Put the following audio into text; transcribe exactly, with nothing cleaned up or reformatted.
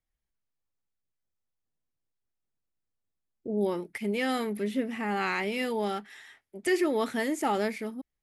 我肯定不去拍啦，因为我，这是我很小的时候。